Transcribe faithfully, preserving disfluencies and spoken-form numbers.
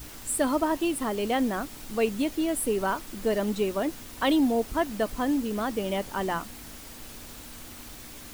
सहभागी झालेल्यांना वैद्यकीय सेवा, गरम जेवण आणि मोफत दफन विमा देण्यात आला.